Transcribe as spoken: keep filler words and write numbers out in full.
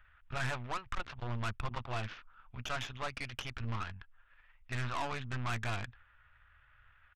But I have one principle in my public life which I should like you to keep in mind. It has always been my guide.